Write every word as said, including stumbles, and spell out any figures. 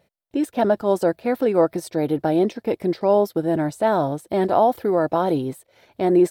These chemicals are carefully orchestrated by intricate controls within our cells and all through our bodies, and these